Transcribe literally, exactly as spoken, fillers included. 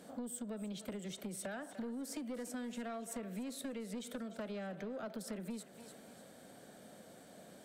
O Subministério da Justiça, o U C I Direção-Geral de Serviço e Registro Notariado, ato serviço